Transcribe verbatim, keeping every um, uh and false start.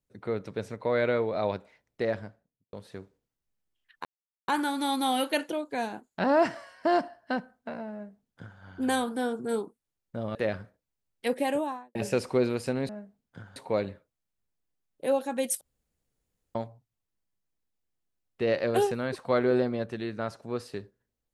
Eu tô pensando qual era a ordem. Terra. Então, seu. Ah, não, não, não, eu quero trocar. Ah! Não, não, não. Não, terra. Eu quero água. Essas coisas você não escolhe. Eu acabei de. Não. Te- Você Ah, não escolhe o elemento, ele nasce com você.